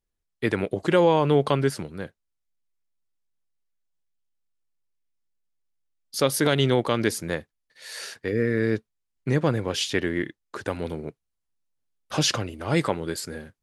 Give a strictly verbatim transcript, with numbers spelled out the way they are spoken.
え、でも、オクラは農家ですもんね。さすがに農家ですね。えー、ネバネバしてる果物、確かにないかもですね。